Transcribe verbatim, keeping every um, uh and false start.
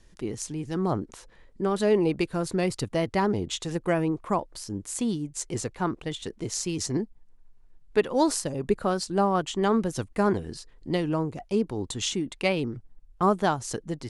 obviously the month, not only because most of their damage to the growing crops and seeds is accomplished at this season, but also because large numbers of gunners, no longer able to shoot game, are thus at the